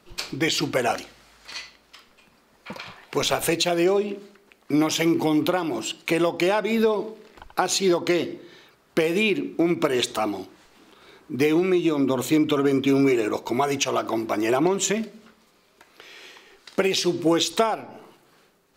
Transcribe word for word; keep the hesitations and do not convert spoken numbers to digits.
de superávit. Pues a fecha de hoy nos encontramos que lo que ha habido ha sido que pedir un préstamo de un millón doscientos veintiuno mil euros, como ha dicho la compañera Montse, presupuestar